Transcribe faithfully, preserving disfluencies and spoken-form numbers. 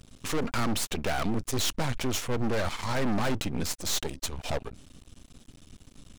from Amsterdam with dispatches from their High Mightiness the States of Holland.